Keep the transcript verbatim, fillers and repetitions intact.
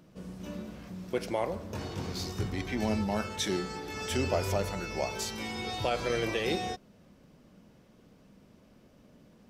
Which model? This is the B P one Mark two, two by five hundred watts. five hundred eight?